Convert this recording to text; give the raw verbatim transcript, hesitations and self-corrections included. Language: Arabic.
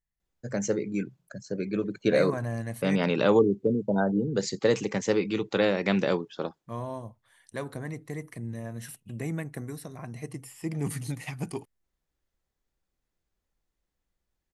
ده كان سابق جيله، كان سابق جيله بكتير ايوه، قوي. انا انا فاهم فاكر. يعني الاول والثاني كانوا عاديين، بس التالت اللي كان سابق جيله بطريقه جامده قوي بصراحه. اه، لا وكمان التالت كان انا شفت دايما كان بيوصل عند حته السجن وفي اللعبه تقف.